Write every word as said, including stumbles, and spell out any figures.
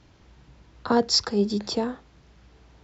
адское дитя